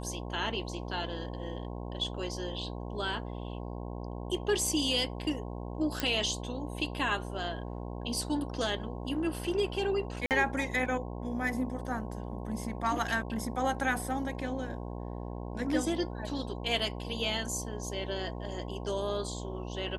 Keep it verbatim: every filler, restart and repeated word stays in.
visitar e visitar uh, as coisas de lá, e parecia que o resto ficava em segundo plano e o meu filho é que era o importante. Era, era o mais importante, o principal, a principal atração daquele, daquele Mas era lugar. Tudo, era crianças, era uh, idosos, era